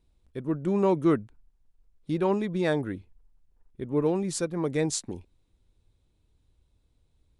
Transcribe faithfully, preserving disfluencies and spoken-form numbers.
It would do no good. He'd only be angry. It would only set him against me.